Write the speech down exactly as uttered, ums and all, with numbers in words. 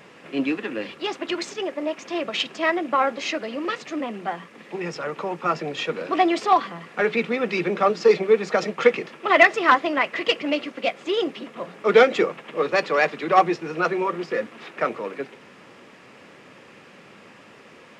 Indubitably. Yes, but you were sitting at the next table. She turned and borrowed the sugar. You must remember. Oh, yes, I recall passing the sugar. Well, then you saw her. I repeat, we were deep in conversation. We were discussing cricket. Well, I don't see how a thing like cricket can make you forget seeing people. Oh, don't you? Well, if that's your attitude, obviously there's nothing more to be said. Come, Caldicott.